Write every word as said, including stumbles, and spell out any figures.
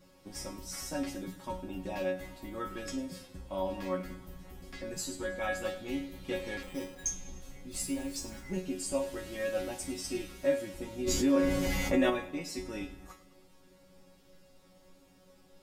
some sensitive company data to your business all morning. And this is where guys like me get their pick. You see, I have some wicked software here that lets me see everything he's doing. And now I basically